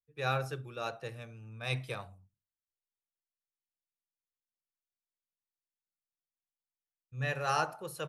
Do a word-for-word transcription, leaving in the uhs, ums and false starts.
प्यार से बुलाते हैं, मैं क्या हूँ? मैं रात को सब